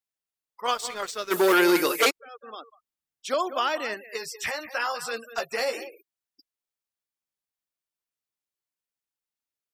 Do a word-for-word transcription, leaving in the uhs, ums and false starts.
crossing our southern border illegally. eight thousand a month. Joe Biden is ten thousand a day.